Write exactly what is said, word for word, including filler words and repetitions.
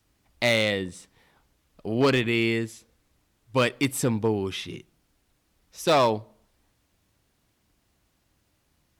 as what it is, but it's some bullshit. So